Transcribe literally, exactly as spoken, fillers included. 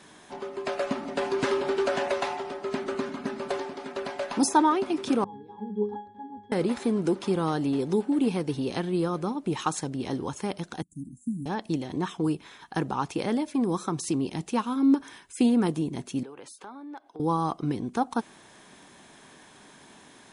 مستمعين الكرام، يعود أقدم تاريخ ذكر لظهور هذه الرياضة بحسب الوثائق التاريخية إلى نحو أربعة آلاف وخمسمائة عام في مدينة لورستان ومنطقة